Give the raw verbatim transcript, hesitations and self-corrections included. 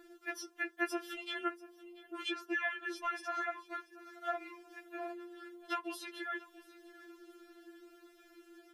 It's, it's a feature which is there in this lifestyle. Um, double security.